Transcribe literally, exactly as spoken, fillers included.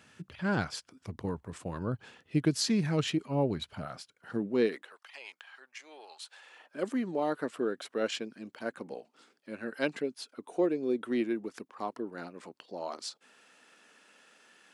He passed the poor performer. He could see how she always passed, her wig, her paint, her jewels, every mark of her expression impeccable, and her entrance accordingly greeted with the proper round of applause.